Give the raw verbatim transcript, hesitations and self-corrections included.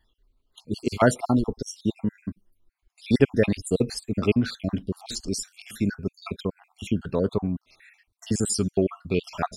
Ich, ich weiß gar nicht, ob das jedem, jedem, der nicht selbst im Ring stand, bewusst ist, wie viel Bedeutung, wie viel Bedeutung dieses Symbolbild hat.